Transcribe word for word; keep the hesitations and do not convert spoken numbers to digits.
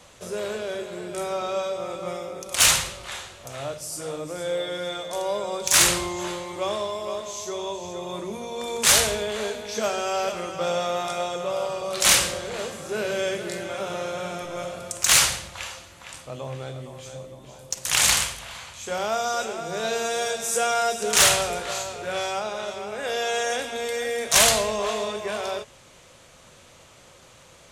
عصر عاشورا شروع کربلا زینب سلام علیکم شرح صدرش در